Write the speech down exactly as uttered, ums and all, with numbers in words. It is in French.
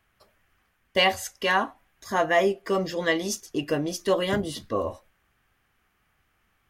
Terška travaille comme journaliste et comme historien du sport.